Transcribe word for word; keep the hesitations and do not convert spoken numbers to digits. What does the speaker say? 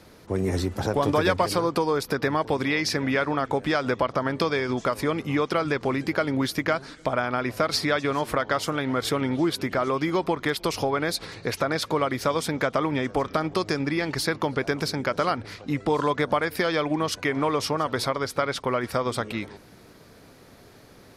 Cuando haya pasado todo este tema, podríais enviar una copia al Departamento de Educación y otra al de Política Lingüística para analizar si hay o no fracaso en la inmersión lingüística. Lo digo porque estos jóvenes están escolarizados en Cataluña y por tanto tendrían que ser competentes en catalán. Y por lo que parece hay algunos que no lo son a pesar de estar escolarizados aquí.